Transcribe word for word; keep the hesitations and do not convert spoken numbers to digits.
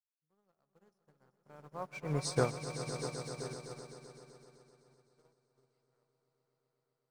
было обрызгано прорвавшимися